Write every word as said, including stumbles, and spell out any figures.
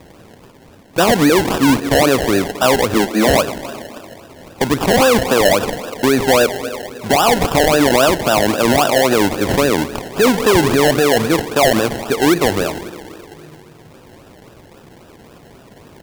God makes these promises out of his life. But the crime for us is that God's calling around town and not always the same. Think for example of this promise to Abraham.